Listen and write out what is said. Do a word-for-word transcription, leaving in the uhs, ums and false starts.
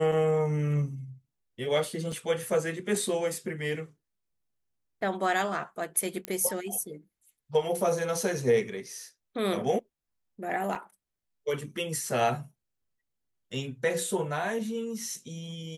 Hum, eu acho que a gente pode fazer de pessoas primeiro. Então, bora lá. Pode ser de pessoas, sim. Vamos fazer nossas regras, tá Hum, bom? bora lá. Pode pensar em personagens e